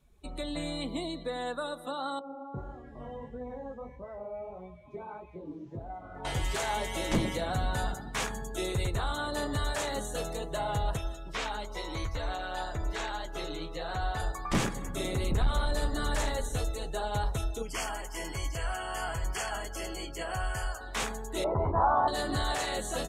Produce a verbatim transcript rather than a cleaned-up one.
निकली ही बेवफा ओ बेवफा जा चली जा जा चली जा तेरे नाल ना रह सकदा जा चली जा जा चली जा तेरे नाल ना रह सकदा तू जा चली जा जा चली जा तेरे नाल ना रह सकदा।